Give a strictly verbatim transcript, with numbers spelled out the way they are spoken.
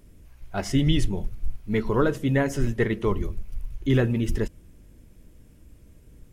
Asimismo, mejoró las finanzas del territorio y la administración.